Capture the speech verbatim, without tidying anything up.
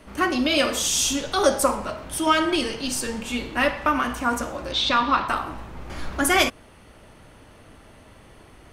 它里面有十二种的专利的益生菌来帮忙调整我的消化道。我在